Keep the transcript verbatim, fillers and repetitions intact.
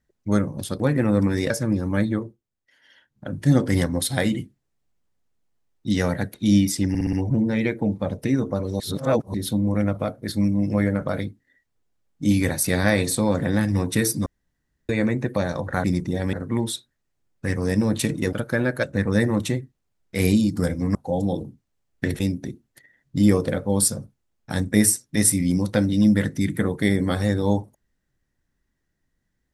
Bueno, o sea, puede que no duerme de día, mi mamá y yo antes no teníamos aire. Y ahora hicimos un aire compartido para los dos lados. Es un muro en la pa- es un hoyo en la pared. Y gracias a eso, ahora en las noches, no, obviamente para ahorrar definitivamente luz, pero de noche, y otra acá en la casa, pero de noche, ey, duerme uno cómodo, de gente. Y otra cosa, antes decidimos también invertir, creo que más de dos